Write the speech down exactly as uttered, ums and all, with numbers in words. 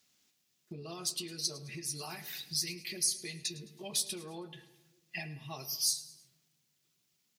The last years of his life, Zenker spent in Oosterode am Harz.